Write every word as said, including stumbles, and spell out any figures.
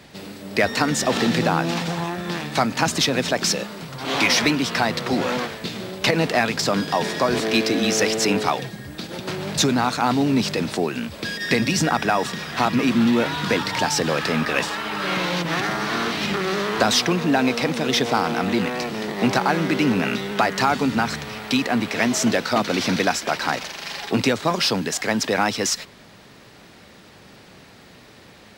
Der Tanz auf den Pedalen. Fantastische Reflexe. Geschwindigkeit pur. Kenneth Eriksson auf Golf G T I sechzehn V. Zur Nachahmung nicht empfohlen. Denn diesen Ablauf haben eben nur Weltklasse-Leute im Griff. Das stundenlange kämpferische Fahren am Limit, unter allen Bedingungen, bei Tag und Nacht, geht an die Grenzen der körperlichen Belastbarkeit. Und die Erforschung des Grenzbereiches